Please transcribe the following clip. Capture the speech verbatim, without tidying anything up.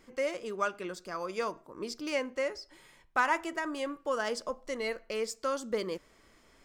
igual que los que hago yo con mis clientes, para que también podáis obtener estos beneficios.